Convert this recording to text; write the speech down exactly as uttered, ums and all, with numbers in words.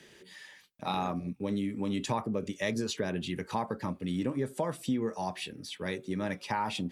Um, when you when you talk about the exit strategy of a copper company, you don't you have far fewer options, right? The amount of cash and